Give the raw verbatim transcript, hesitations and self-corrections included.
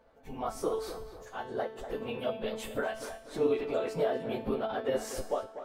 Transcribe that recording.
muscles. I'd like to make your bench press. Sungguh itu teorisnya admin pun ada spot.